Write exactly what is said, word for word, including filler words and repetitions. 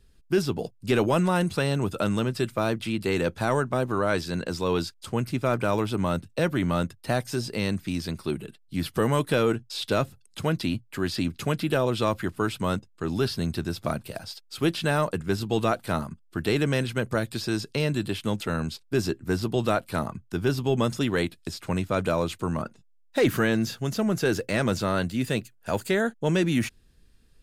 Visible. Get a one-line plan with unlimited five G data powered by Verizon as low as twenty-five dollars a month every month, taxes and fees included. Use promo code stuff twenty to receive twenty dollars off your first month for listening to this podcast. Switch now at visible dot com. For data management practices and additional terms, visit visible dot com. The Visible monthly rate is twenty-five dollars per month. Hey friends, when someone says Amazon, do you think healthcare? Well, maybe you should.